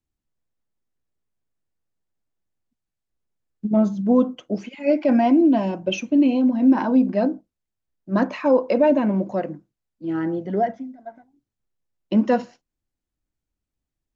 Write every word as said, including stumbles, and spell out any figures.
مظبوط. وفي حاجة كمان آه، بشوف ان هي مهمة قوي بجد. ما تحاول ابعد عن المقارنة. يعني دلوقتي انت مثلا، انت في